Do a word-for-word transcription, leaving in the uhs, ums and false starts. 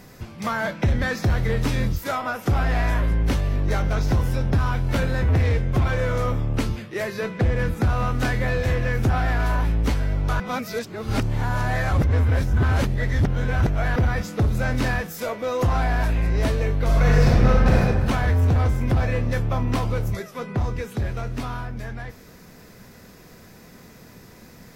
Maar in mijn chakra dit sama swoje. Ja doszło się tak, byle mi boju. Ja się biorę całą mega liczę swoje. Mam coś nie a ja wybierać na jakieś byle. Rać to занять все былое. Я легко решил, этот байк с моря не помогут смыть футболки след от маминой.